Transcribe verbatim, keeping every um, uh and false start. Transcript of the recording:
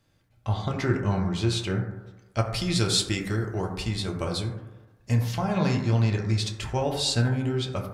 a one hundred ohm resistor, a piezo speaker or piezo buzzer, and finally you'll need at least twelve centimeters of